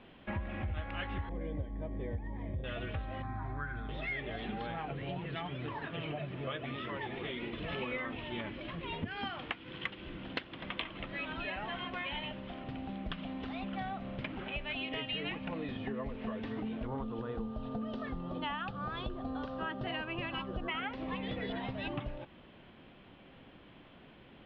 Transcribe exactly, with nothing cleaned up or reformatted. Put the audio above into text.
I actually put it in that cup there. Yeah, there's a word in there either way. It might be shorty cake. Yeah. No! Ava, you don't either? Which one of these is yours? I'm going to try yours. The one with the ladle. No? You want to sit over here next to Matt?